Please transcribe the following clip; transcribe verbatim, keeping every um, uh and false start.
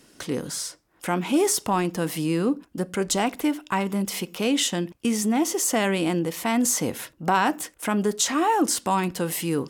clues. From his point of view, the projective identification is necessary and defensive, but from the child's point of view,